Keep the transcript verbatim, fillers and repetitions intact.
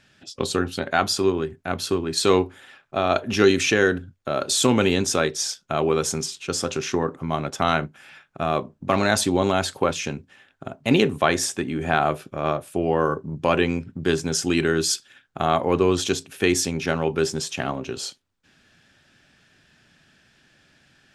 So circumstance, absolutely, absolutely. So, uh, Joe, you've shared uh, so many insights uh, with us in just such a short amount of time. Uh, but I'm going to ask you one last question. Uh, any advice that you have uh, for budding business leaders uh, or those just facing general business challenges?